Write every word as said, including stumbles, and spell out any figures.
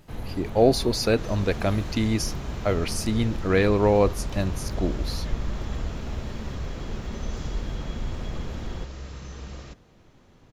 He also sat on the committees overseeing railroads and schools.